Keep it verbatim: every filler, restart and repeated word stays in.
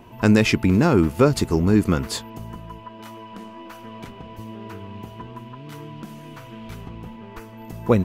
and there should be no vertical movement. When